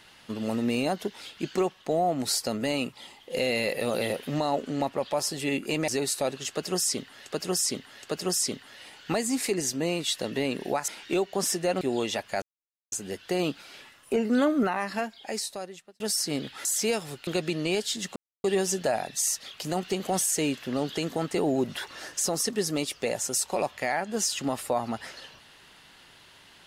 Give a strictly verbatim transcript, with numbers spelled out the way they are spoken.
do monumento e propomos também é, é, uma, uma proposta de M S E histórico de patrocínio, patrocínio, patrocínio. Mas infelizmente também, eu considero que hoje a Casa detém, ele não narra a história de patrocínio. Acervo que um gabinete de curiosidades, que não tem conceito, não tem conteúdo, são simplesmente peças colocadas de uma forma